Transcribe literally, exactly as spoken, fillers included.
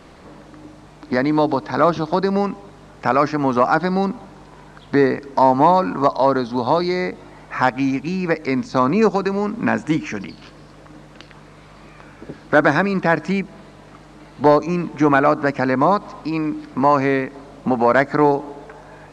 یعنی ما با تلاش خودمون، تلاش مضاعفمون به آمال و آرزوهای حقیقی و انسانی خودمون نزدیک شدیم و به همین ترتیب با این جملات و کلمات این ماه مبارک رو